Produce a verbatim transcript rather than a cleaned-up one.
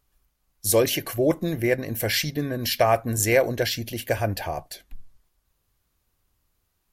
Solche Quoten werden in verschiedenen Staaten sehr unterschiedlich gehandhabt.